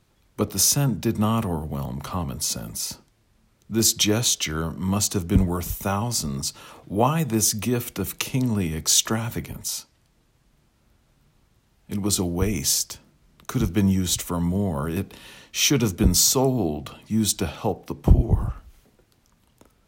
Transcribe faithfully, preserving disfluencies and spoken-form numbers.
But the scent did not o'erwhelm common sense. This gesture must have been worth thousands. Why this gift of kingly extravagance? It was a waste, could have been used for more. It should have been sold, used to help the poor.